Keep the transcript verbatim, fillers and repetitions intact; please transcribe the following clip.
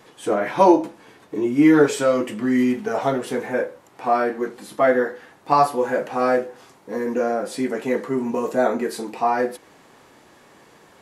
So I hope in a year or so to breed the one hundred percent het pied with the spider, possible het pied, and uh, see if I can't prove them both out and get some pieds.